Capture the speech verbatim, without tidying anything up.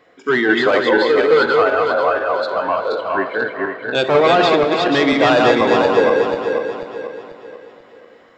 three-year cycles. Come up as creatures. Well, I should maybe dive in a little bit.